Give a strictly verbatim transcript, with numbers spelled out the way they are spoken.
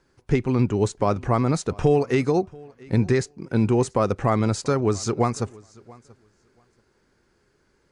people endorsed by the Prime Minister. Paul Eagle, endorsed by the Prime Minister, was once a